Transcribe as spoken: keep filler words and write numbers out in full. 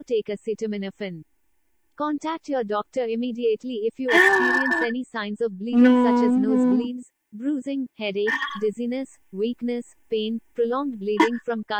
Take acetaminophen. Contact your doctor immediately if you experience any signs of bleeding no. such as nosebleeds, bruising, headache, dizziness, weakness, pain, prolonged bleeding from cut